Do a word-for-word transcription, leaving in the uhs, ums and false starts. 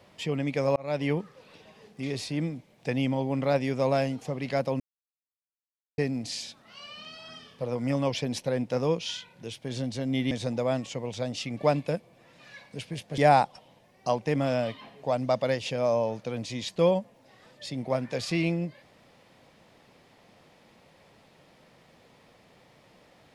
ser una mica de la ràdio, diguéssim, tenim algun ràdio de l'any fabricat el mil nou-cents trenta-dos, després ens aniríem més endavant sobre els anys cinquanta, després hi ha el tema quan va aparèixer el transistor, cinquanta-cinc,